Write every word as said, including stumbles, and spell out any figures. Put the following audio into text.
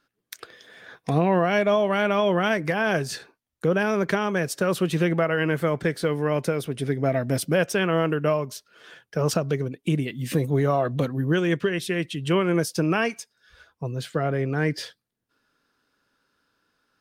All right, all right, all right, guys. Go down in the comments. Tell us what you think about our N F L picks overall. Tell us what you think about our best bets and our underdogs. Tell us how big of an idiot you think we are. But we really appreciate you joining us tonight on this Friday night.